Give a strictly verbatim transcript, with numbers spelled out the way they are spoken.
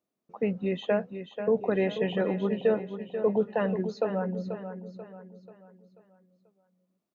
kwigisha ukoresheje uburyo bwo gutanga ibisobanuro